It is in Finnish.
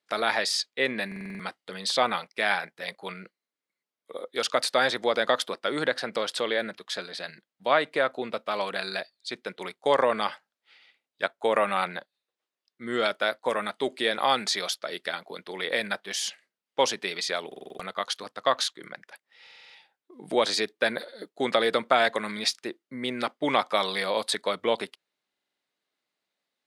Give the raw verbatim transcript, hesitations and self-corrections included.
lähes ennennämättömin sanankääntein, kun jos katsotaan ensin vuoteen kaksituhattayhdeksäntoista, se oli ennätyksellisen vaikea kuntataloudelle, sitten tuli korona ja koronan myötä, koronatukien ansiosta ikään kuin tuli ennätys positiivisia lukuja vuonna kaksituhattakaksikymmentä. Vuosi sitten Kuntaliiton pääekonomisti Minna Punakallio otsikoi blogikirjassa